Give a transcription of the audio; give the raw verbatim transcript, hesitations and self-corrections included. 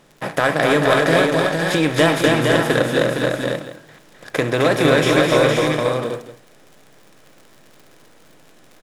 تعرف ايام وقتها في ابداع في ابداع في الافلام، كان دلوقتي مبقاش فيه.